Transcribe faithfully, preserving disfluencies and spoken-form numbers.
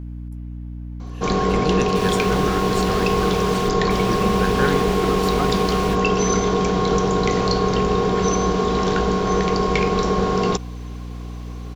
I can see that he has a number of historic novels, including The Harriet Phillips Funny